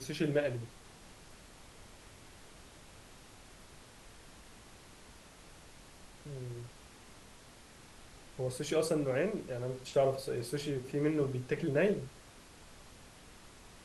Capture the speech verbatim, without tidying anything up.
السوشي المقلي. مم. هو السوشي اصلا نوعين، يعني انا ما كنتش اعرف السوشي في منه بيتاكل ني.